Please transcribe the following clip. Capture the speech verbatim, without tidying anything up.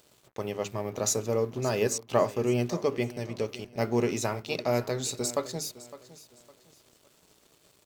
ponieważ mamy trasę Velo Dunajec, która oferuje nie tylko piękne widoki na góry i zamki, ale także satysfakcję